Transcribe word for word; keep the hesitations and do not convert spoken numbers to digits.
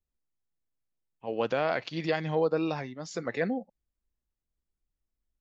هو ده اكيد يعني، هو ده اللي هيمثل مكانه.